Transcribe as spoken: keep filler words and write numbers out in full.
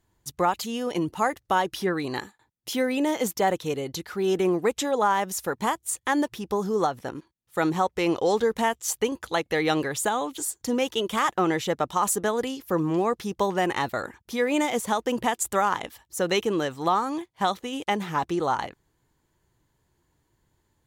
It's brought to you in part by Purina. Purina is dedicated to creating richer lives for pets and the people who love them. From helping older pets think like their younger selves to making cat ownership a possibility for more people than ever. Purina is helping pets thrive so they can live long, healthy, and happy lives.